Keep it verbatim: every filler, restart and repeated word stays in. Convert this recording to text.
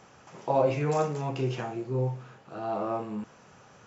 Or if you want more gei kiang, you go um,